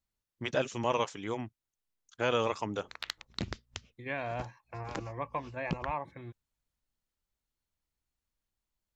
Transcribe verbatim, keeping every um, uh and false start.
مئة ألف مرة في اليوم. تخيل الرقم ده. ياه، انا الرقم ده يعني انا اعرف ان